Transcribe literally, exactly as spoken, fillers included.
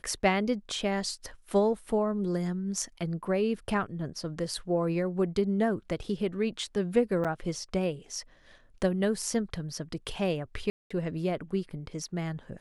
Expanded chest, full-formed limbs, and grave countenance of this warrior would denote that he had reached the vigor of his days, though no symptoms of decay appeared to have yet weakened his manhood.